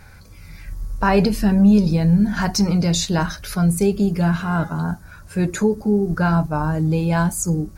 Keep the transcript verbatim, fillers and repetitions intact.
Beide Familien hatten in der Schlacht von Sekigahara für Tokugawa Ieyasu